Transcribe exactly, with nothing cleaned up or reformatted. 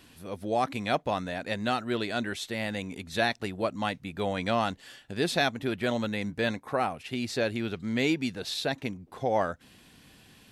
of walking up on that and not really understanding exactly what might be going on. This happened to a gentleman named Ben Crouch. He said he was maybe the second car